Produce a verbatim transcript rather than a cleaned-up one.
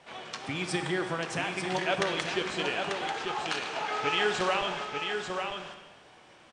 Feeds it here for an attacking. Eberle chips it in. Eberle chips it in. Beniers around. Beniers around.